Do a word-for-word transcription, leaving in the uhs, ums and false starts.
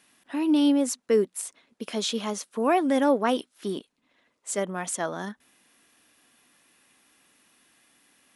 "Her name is Boots, because she has four little white feet," said Marcella.